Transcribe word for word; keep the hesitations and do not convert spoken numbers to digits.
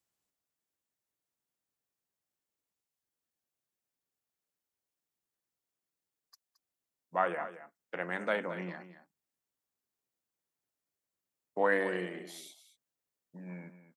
Vaya, tremenda ironía. Pues mm,